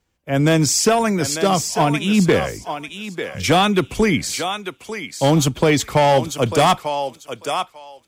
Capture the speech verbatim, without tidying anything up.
and then selling the stuff selling on, the eBay. stuff on eBay. John DePleece, John DePleece owns a place called Adopt. Called Adopt.